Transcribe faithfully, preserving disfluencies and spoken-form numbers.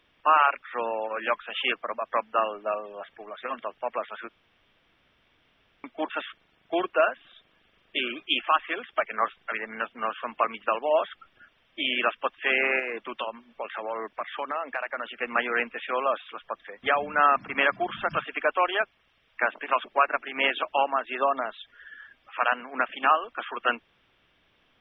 parcs o llocs així a prop, a prop del, de les poblacions, dels pobles, les ciutats. Curses curtes i, i fàcils, perquè no, evidentment no, no són pel mig del bosc, i les pot fer tothom, qualsevol persona, encara que no hagi fet mai orientació, les, les pot fer. Hi ha una primera cursa classificatòria, que després els quatre primers homes i dones faran una final, que surten